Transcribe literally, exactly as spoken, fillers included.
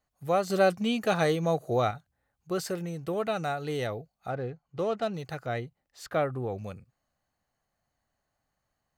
वाजरातनि गाहाय मावख'आ बोसोरनि द' दानआ लेहआव आरो द' दाननि थाखाय स्कार्दुआवमोन।